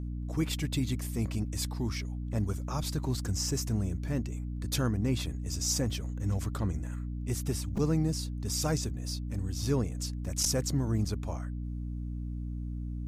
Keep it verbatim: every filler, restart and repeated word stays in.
Quick strategic thinking is crucial, and with obstacles consistently impending, determination is essential in overcoming them. It's this willingness, decisiveness, and resilience that sets Marines apart.